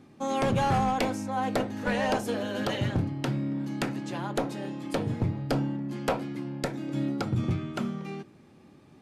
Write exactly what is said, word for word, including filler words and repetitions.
Regard us like a president with a job to do.